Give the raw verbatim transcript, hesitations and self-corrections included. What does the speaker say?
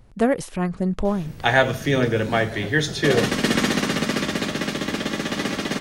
There is Franklin Point. I have a feeling that it might be. Here's two.